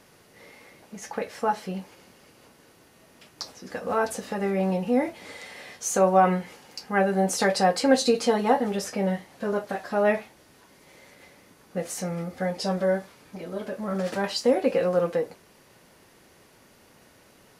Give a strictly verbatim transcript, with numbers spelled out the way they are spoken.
It's quite fluffy. So we've got lots of feathering in here. So um, rather than start uh, too much detail yet, I'm just going to build up that color with some burnt umber. Get a little bit more on my brush there to get a little bit